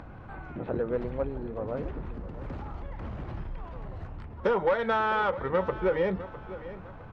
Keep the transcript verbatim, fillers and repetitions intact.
¿No sale bilingüe el babayo? ¡Qué buena! Primera partida bien.